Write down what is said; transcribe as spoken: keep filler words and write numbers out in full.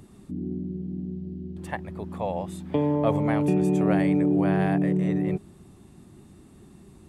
Technical course over mountainous terrain where it, in